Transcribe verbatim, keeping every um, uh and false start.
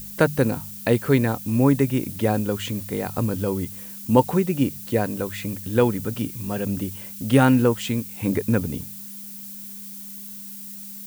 ꯇꯠꯇꯅ ꯑꯩꯈꯣꯏꯅ ꯃꯣꯏꯗꯒꯤ ꯒ꯭ꯌꯥꯟ ꯂꯧꯁꯤꯡ ꯀꯌꯥ ꯑꯃ ꯂꯧꯏ꯫ ꯃꯈꯣꯏꯗꯒꯤ ꯒ꯭ꯌꯥꯟ ꯂꯧꯁꯤꯡ ꯂꯧꯔꯤꯕꯒꯤ ꯃꯔꯝꯗꯤ ꯒ꯭ꯌꯥꯟ ꯂꯧꯁꯤꯡ ꯍꯦꯟꯒꯠꯅꯕꯅꯤ꯫